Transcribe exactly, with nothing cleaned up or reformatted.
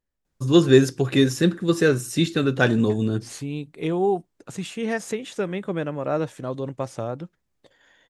duas vezes, porque sempre que você assiste é um detalhe novo, né? Sim, eu assisti recente também com a minha namorada, final do ano passado.